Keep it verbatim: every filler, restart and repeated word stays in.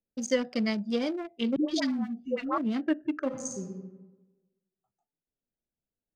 canadienne et le est un peu plus corsé.